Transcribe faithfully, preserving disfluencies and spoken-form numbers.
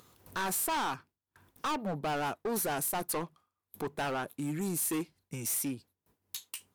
Asaa amụbara ụzọ asatọ pụtara iri ise na isii.